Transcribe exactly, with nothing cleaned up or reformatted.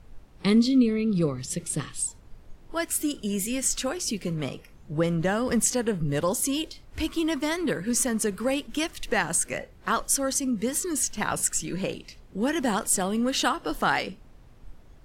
Engineering your success. What's the easiest choice you can make? Window instead of middle seat? Picking a vendor who sends a great gift basket? Outsourcing business tasks you hate? What about selling with Shopify?